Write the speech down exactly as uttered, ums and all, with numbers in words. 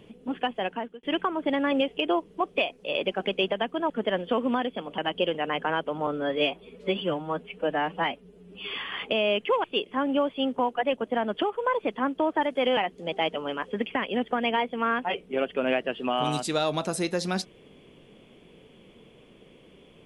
もしかしたら回復するかもしれないんですけど、持って出かけていただくのをこちらの調布マルシェもいただけるんじゃないかなと思うので、ぜひお持ちください。えー、今日は産業振興課でこちらの調布マルシェ担当されているから進めたいと思います。鈴木さん、よろしくお願いします。はい、よろしくお願いいたします。こんにちは、お待たせいたしました。